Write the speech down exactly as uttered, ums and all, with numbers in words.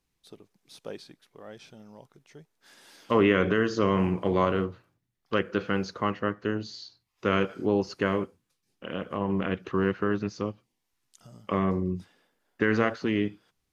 sort of space exploration and rocketry? Oh yeah, there's um a lot of like defense contractors that will scout at, um at career fairs and stuff. Uh, Um, there's actually